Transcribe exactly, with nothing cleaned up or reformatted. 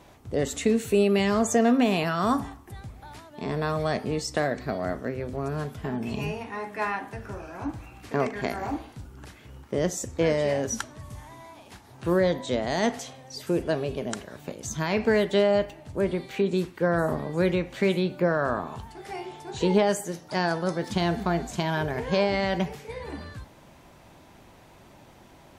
There's two females and a male. And I'll let you start however you want, honey. Okay, I've got the girl. The okay. Girl. This Bridget. is Bridget. Sweet, let me get into her face. Hi, Bridget. What a pretty girl. What a pretty girl. Okay. okay. She has a uh, little bit tan points tan on her head.